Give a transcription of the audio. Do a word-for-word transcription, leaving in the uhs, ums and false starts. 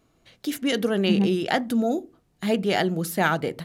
كيف بيقدروا يقدموا هيدي المساعدات؟